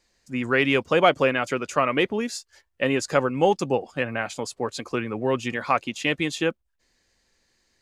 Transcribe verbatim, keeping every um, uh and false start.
the radio play-by-play announcer of the Toronto Maple Leafs, and he has covered multiple international sports, including the World Junior Hockey Championship,